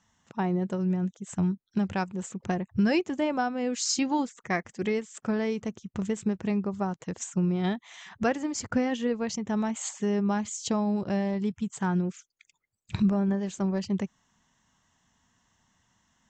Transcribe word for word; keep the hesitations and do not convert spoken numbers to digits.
Fajne te odmianki są, naprawdę super. No i tutaj mamy już siwustka, który jest z kolei taki, powiedzmy, pręgowaty w sumie. Bardzo mi się kojarzy właśnie ta maść z maścią e, lipicanów, bo one też są właśnie takie